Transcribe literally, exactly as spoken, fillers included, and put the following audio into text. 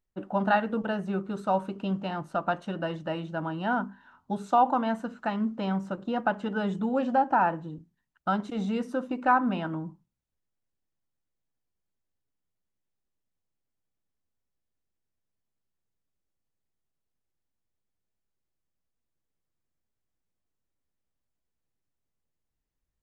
Ao contrário do Brasil, que o sol fica intenso a partir das dez da manhã, o sol começa a ficar intenso aqui a partir das duas da tarde. Antes disso, fica ameno.